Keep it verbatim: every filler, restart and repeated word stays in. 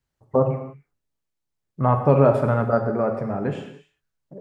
مضطر. أنا هضطر أقفل أنا بقى دلوقتي، معلش.